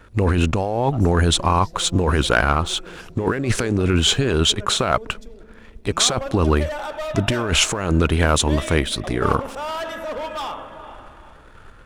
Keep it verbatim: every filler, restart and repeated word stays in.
nor his dog, nor his ox, nor his ass, nor anything that is his except, except Lily, the dearest friend that he has on the face of the earth.